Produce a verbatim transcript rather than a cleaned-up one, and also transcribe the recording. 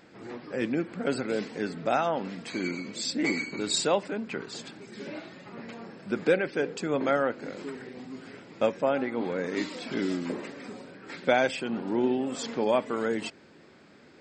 A new president is bound to see the self-interest, the benefit to America of finding a way to fashion rules, cooperation,